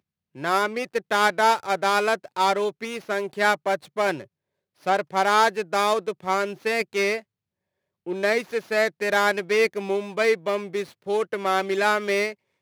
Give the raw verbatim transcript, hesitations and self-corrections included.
नामित टाडा अदालत आरोपी सङ्ख्या पचपन, सरफराज दाऊद फांसेकेँ उन्नैस सय तेरानबेक मुम्बइ बम विस्फोट मामिलामे